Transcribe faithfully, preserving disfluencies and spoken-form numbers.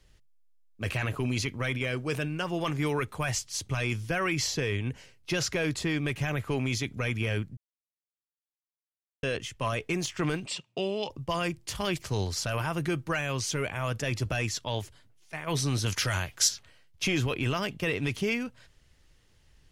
Mechanical Music Radio with another one of your requests play very soon. Just go to Mechanical Music Radio, search by instrument or by title. So have a good browse through our database of thousands of tracks. Choose what you like, get it in the queue.